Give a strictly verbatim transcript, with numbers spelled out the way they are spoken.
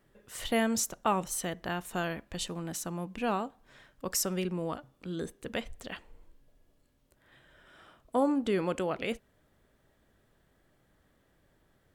främst avsedda för personer som mår bra och som vill må lite bättre. Om du mår dåligt